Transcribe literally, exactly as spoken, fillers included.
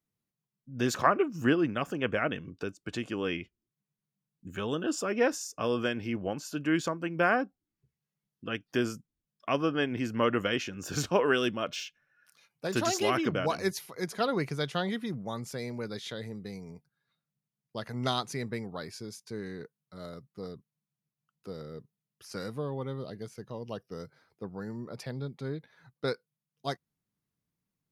there's kind of really nothing about him that's particularly villainous, I guess, other than he wants to do something bad. Like, there's, other than his motivations, there's not really much they to dislike about one, him. It's it's kind of weird because they try and give you one scene where they show him being like a Nazi and being racist to uh, the the server or whatever I guess they're called, like the the room attendant dude. But like,